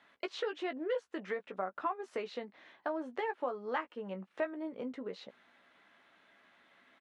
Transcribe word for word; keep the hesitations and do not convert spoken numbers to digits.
It showed she had missed the drift of our conversation and was therefore lacking in feminine intuition.